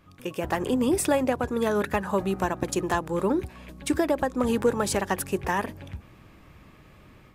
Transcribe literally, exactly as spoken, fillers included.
Kegiatan ini selain dapat menyalurkan hobi para pecinta burung, juga dapat menghibur masyarakat sekitar